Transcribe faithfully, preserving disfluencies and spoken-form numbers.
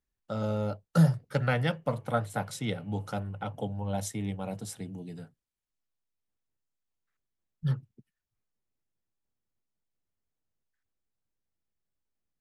Eh, kenanya per transaksi ya, bukan akumulasi lima ratus ribu gitu. Hmm.